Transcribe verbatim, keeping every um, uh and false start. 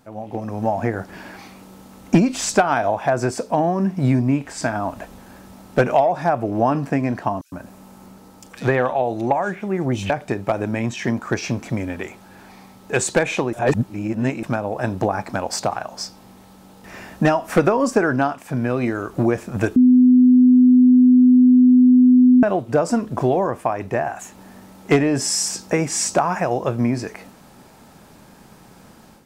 I won't go into them all here. Each style has its own unique sound, but all have one thing in common. They are all largely rejected by the mainstream Christian community, especially in the metal and black metal styles. Now, for those that are not familiar with the metal, doesn't glorify death. It is a style of music.